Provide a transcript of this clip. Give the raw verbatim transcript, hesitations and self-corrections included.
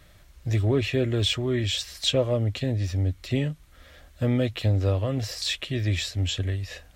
Deg wakal swayes tettaɣ amkan di tmetti, am wakken daɣen tettekki deg-s tmeslayt.